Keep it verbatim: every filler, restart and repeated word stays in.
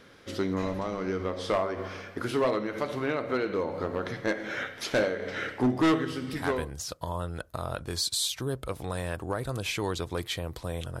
Stringono la mano agli avversari e questo guarda mi ha fatto venire la pelle d'oca perché cioè con quello che ho sentito. Cabins on uh, this strip of land right on the shores of Lake Champlain, and